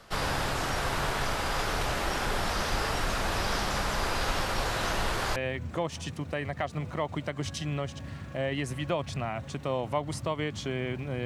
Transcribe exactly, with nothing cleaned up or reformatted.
Gości tutaj na każdym kroku i ta gościnność jest widoczna, czy to w Augustowie, czy